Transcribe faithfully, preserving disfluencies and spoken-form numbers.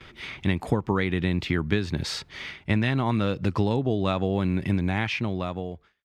and incorporate it into your business. And then on the, the global level and in the national level,